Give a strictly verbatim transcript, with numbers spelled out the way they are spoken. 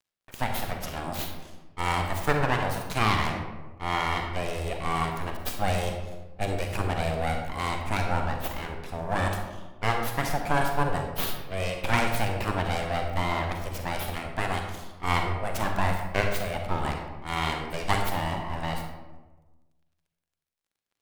originals. Uh, the fundamentals of Karen, uh, the uh, kind of three indie comedy with uh, Craig Roberts and Paul Rudd, and Special Correspondents, the grating comedy with uh, Ricky Gervais and Hank Bennett, um, which are both absolutely appalling. Um, the latter of us